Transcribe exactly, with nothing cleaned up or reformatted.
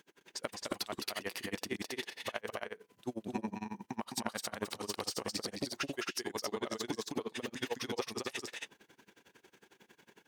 ist einfach totale Kreativität, weil, weil du, du machst, machst einfach was, was, was, was nicht so Kugelstück ist, aber das ist das, was du schon sagst.